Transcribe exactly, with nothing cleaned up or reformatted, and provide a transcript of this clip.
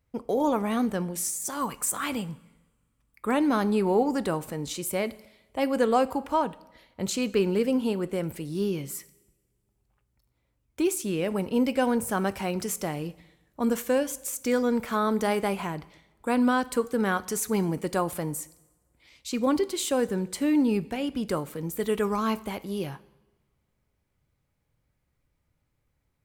all around them was so exciting. Grandma knew all the dolphins, she said. They were the local pod, and she'd been living here with them for years. This year, when Indigo and Summer came to stay, on the first still and calm day they had, Grandma took them out to swim with the dolphins. She wanted to show them two new baby dolphins that had arrived that year.